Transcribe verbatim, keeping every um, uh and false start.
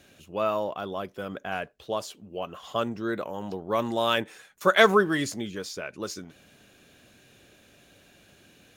as well. I like them at plus one hundred on the run line for every reason you just said. Listen,